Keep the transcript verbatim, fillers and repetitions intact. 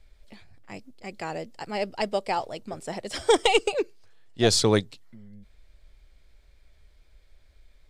I I got it. My I book out like months ahead of time. Yeah, so like